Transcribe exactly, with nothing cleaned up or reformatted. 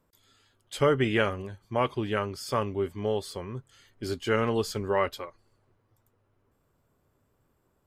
Toby Young, Michael Young's son with Moorsom, is a journalist and writer.